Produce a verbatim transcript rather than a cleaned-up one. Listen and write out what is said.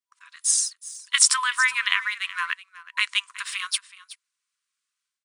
that it's it's delivering and everything that I think the fans are fans.